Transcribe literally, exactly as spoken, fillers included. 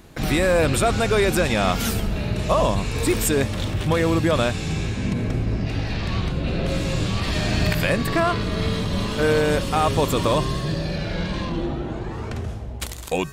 Wiem, żadnego jedzenia. O, chipsy. Moje ulubione. Wędka? Yy, a po co to?